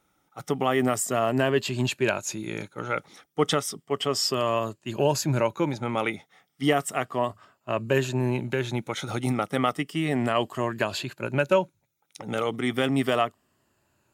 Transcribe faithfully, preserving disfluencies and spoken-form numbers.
A to bola jedna z uh, najväčších inšpirácií. Akože počas počas uh, tých osem rokov my sme mali viac ako uh, bežný, bežný počet hodín matematiky na úkor ďalších predmetov. My robili veľmi veľa